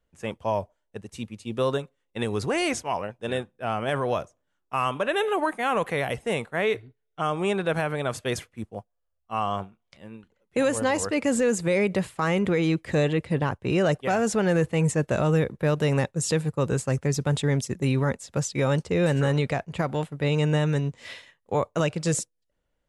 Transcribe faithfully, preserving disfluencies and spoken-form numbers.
Saint Paul at the T P T building, and it was way smaller than it um, ever was. Um, but it ended up working out okay, I think, right? Mm-hmm. Um, we ended up having enough space for people. Um, and it was nice because it was very defined where you could or could not be. Like, yeah. that was one of the things at the other building that was difficult is, like, there's a bunch of rooms that you weren't supposed to go into, and sure. then you got in trouble for being in them, and or like it just